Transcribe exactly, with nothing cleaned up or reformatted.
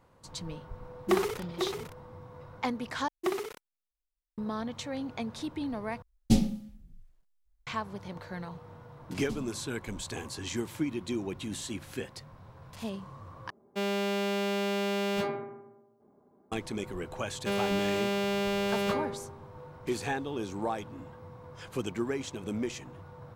to me, not the mission. And because monitoring and keeping a record have with him, Colonel. Given the circumstances, you're free to do what you see fit. Hey. I'd like to make a request, if I may. Of course. His handle is Raiden. For the duration of the mission,